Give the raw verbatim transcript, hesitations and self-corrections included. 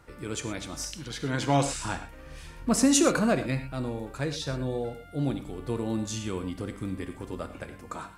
よろしくお願いします。よろしくお願いします。はい。まあ、先週はかなりね、あの会社の主にこうドローン事業に取り組んでいることだったりとか、